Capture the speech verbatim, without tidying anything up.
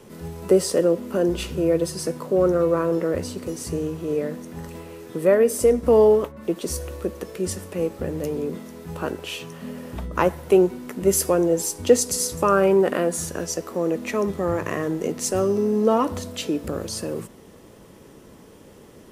this little punch here. This is a corner rounder, as you can see here. Very simple. You just put the piece of paper and then you punch. I think this one is just as fine as, as a corner chomper, and it's a lot cheaper. So